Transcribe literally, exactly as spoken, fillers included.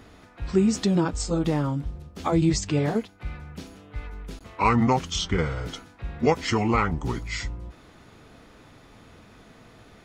Please do not slow down. Are you scared? I'm not scared. Watch your language.